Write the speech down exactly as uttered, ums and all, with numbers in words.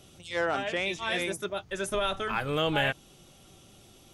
here. I'm changing. Is this the is this the bathroom? I don't know, man.